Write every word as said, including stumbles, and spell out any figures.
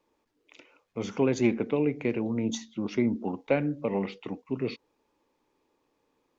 L'Església catòlica era una institució important per a l'estructura social.